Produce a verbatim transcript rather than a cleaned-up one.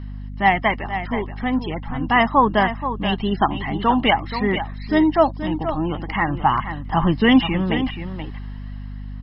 在代表处春节团拜后的媒体访谈中表示，尊重美国朋友的看法，他会遵循美